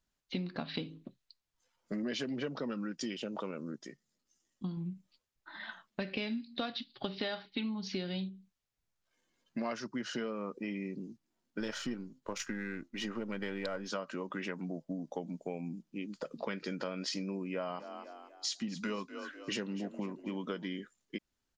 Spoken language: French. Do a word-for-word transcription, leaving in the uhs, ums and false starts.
team café. Mais j'aime, j'aime quand même le thé, j'aime quand même le thé. Hmm. Ok. Toi, tu préfères film ou série? Moi, je préfère et, les films parce que j'ai vraiment des réalisateurs que j'aime beaucoup, comme, comme Quentin Tarantino, il y a Spielberg, j'aime beaucoup les regarder.